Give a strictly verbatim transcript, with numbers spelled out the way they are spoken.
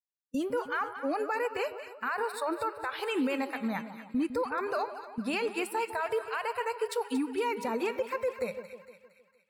ᱤᱧ ᱫᱚ ᱟᱢ ᱯᱷᱳᱱ ᱵᱟᱨᱮᱛᱮ ᱟᱨᱚ ᱥᱚᱱᱛᱚᱨ ᱛᱟᱦᱮᱱᱤᱧ ᱢᱮᱱ ᱟᱠᱟᱫ ᱢᱮᱭᱟ᱾ ᱱᱤᱛᱚᱜ ᱟᱢ ᱫᱚ ᱜᱮᱞ ᱜᱮᱥᱟᱭ ᱠᱟᱹᱣᱰᱤᱢ ᱟᱫ ᱟᱠᱟᱫᱟ ᱠᱤᱪᱷᱩ ᱤᱭᱩ ᱯᱤ ᱟᱭ ᱡᱟᱞᱤᱭᱟᱛᱤ ᱠᱷᱟᱹᱛᱤᱨ ᱛᱮ?